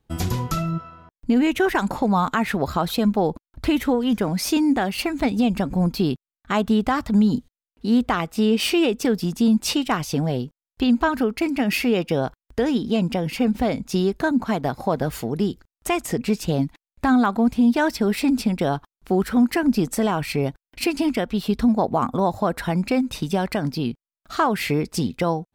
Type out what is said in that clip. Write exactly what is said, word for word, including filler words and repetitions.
纽约州长库莫二十五号宣布推出一种新的身份验证工具 I D dot me， 以打击失业救济金欺诈行为，并帮助真正失业者得以验证身份及更快地获得福利。在此之前，当劳工厅要求申请者补充证据资料时，申请者必须通过网络或传真提交证据，耗时几周。